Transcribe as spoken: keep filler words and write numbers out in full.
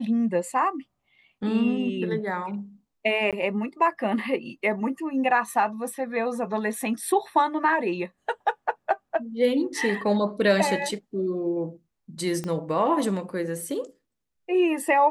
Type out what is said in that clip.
linda, sabe? Hum, que E legal. é, é muito bacana. E é muito engraçado você ver os adolescentes surfando na areia. Gente, com uma prancha tipo de snowboard, uma coisa assim? Isso, é